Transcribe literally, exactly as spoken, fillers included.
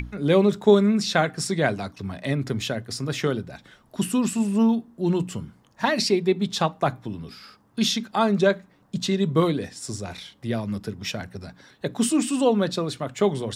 Leonard Cohen'in şarkısı geldi aklıma. Anthem şarkısında şöyle der. Kusursuzluğu unutun. Her şeyde bir çatlak bulunur. Işık ancak içeri böyle sızar diye anlatır bu şarkıda. Ya kusursuz olmaya çalışmak çok zor.